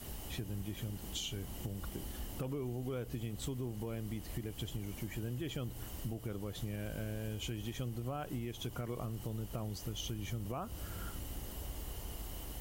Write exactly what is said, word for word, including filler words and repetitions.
siedemdziesiąt trzy punkty. To był w ogóle tydzień cudów, bo Embiid chwilę wcześniej rzucił siedemdziesiąt, Booker właśnie e, sześćdziesiąt dwa i jeszcze Karl Anthony Towns też sześćdziesiąt dwa.